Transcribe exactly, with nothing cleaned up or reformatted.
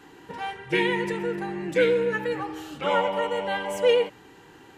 Dear devil, come to every home, dark and the sweet.